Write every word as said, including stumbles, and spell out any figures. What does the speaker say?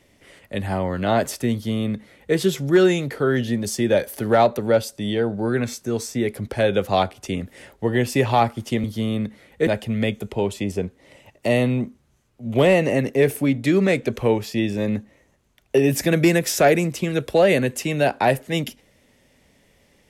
and how we're not stinking. It's just really encouraging to see that throughout the rest of the year, we're going to still see a competitive hockey team. We're going to see a hockey team that can make the postseason. And when and if we do make the postseason, it's going to be an exciting team to play and a team that I think